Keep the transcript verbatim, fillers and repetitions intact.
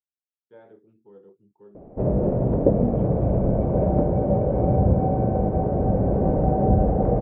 Cara, eu concordo, eu concordo muito.